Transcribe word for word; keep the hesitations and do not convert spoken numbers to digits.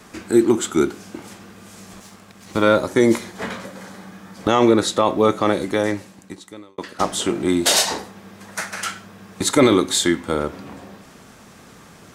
it looks good. But uh, I think now I'm going to start work on it again. It's going to look absolutely, it's going to look superb.